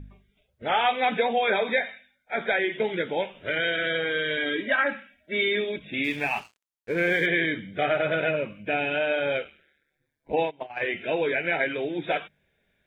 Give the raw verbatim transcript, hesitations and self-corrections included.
啱啱想開口啫，阿濟公就講：誒，一兆錢啊！誒，唔得唔得，嗰個賣狗嘅人咧係老實，